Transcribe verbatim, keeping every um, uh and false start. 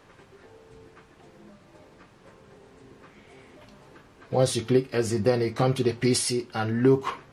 Once you click exit, then you come to the P C and look